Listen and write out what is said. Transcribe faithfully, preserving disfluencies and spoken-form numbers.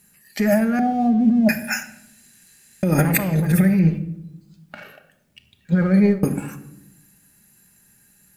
Jalan dulu. Oh, ada apa? Masuk lagi. Masuk lagi.